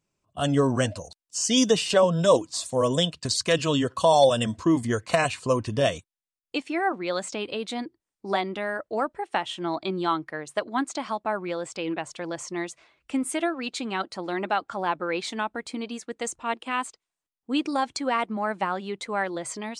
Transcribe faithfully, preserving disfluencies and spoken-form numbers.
on your rentals. See the show notes for a link to schedule your call and improve your cash flow today. If you're a real estate agent, lender, or professional in Yonkers that wants to help our real estate investor listeners, consider reaching out to learn about collaboration opportunities with this podcast. We'd love to add more value to our listeners